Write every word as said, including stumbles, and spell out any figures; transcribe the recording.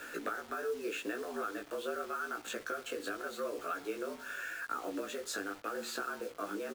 Barbaru již nemohla nepozorována překročit zamrzlou hladinu a obořit se na palisády ohněm